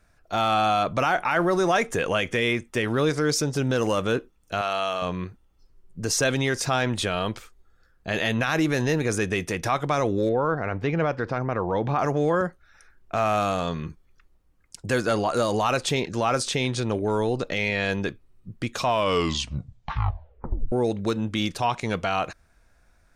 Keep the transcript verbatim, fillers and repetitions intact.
Uh, but I, I really liked it. Like they, they really threw us into the middle of it. Um, the seven year time jump, and, and not even then, because they, they, they talk about a war, and I'm thinking about, they're talking about a robot war. Um, there's a lot, a lot of change, a lot has changed in the world. And because the world wouldn't be talking about